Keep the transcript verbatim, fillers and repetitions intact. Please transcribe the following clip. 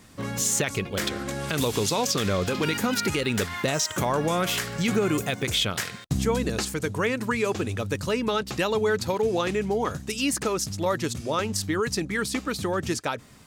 second winter. And locals also know that when it comes to getting the best car wash, you go to Epic Shine. Join us for the grand reopening of the Claymont, Delaware Total Wine and More. The East Coast's largest wine, spirits, and beer superstore just got